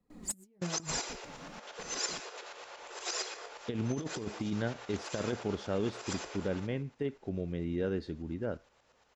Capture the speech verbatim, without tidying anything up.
El muro cortina está reforzado estructuralmente como medida de seguridad.